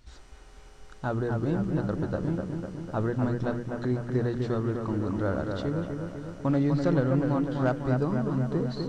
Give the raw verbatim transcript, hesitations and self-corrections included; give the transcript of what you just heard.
Abrir bien la carpeta bin, abrir MyCloud, clic derecho, abrir con control archivo. Bueno, yo instalaré un mod rápido antes.